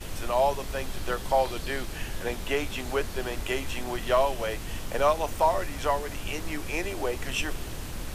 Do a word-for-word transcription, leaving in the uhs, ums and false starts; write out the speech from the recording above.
and all the things that they're called to do, and engaging with them, engaging with Yahweh. And all authority is already in you anyway, because you're